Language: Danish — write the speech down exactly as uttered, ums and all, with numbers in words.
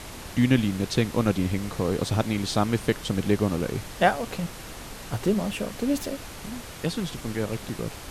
dynelignende ting under din hængekøje, og så har den egentlig samme effekt som et lægunderlag. Ja, okay. Og det er meget sjovt. Det vidste jeg ikke. Jeg synes, det fungerer rigtig godt.